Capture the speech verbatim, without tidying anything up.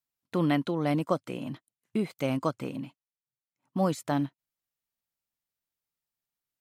Tunnen tulleeni kotiin, yhteen kotiini. Muistan,